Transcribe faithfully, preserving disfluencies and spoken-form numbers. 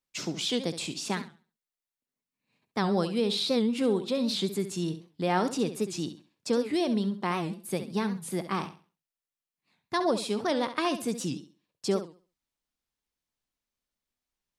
处事的取向。当我越深入认识自己、了解自己，就越明白怎样自爱。当我学会了爱自己，就